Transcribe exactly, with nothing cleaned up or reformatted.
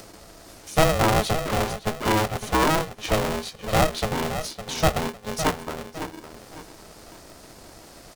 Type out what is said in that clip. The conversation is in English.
Sometimes it goes to prepare the flour, cheese, yolks of eggs, sugar, et cetera.